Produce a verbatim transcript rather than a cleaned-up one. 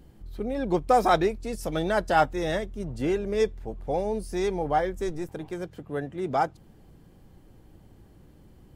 सुनील गुप्ता साहब एक चीज समझना चाहते हैं कि जेल में फोन से, मोबाइल से जिस तरीके से फ्रिक्वेंटली बात